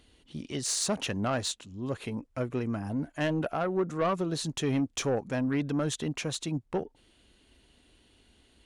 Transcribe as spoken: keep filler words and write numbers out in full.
He is such a nice-looking, ugly man, and I would rather listen to him talk than read the most interesting book.